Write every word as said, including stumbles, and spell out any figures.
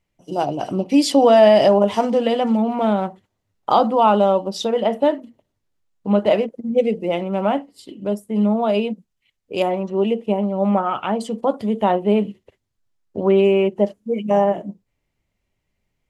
لا لا مفيش. هو هو الحمد لله لما هم قضوا على بشار الاسد، هما تقريبا هرب يعني ما ماتش، بس ان هو ايه، يعني بيقولك يعني هم عاشوا فترة عذاب وتفكير.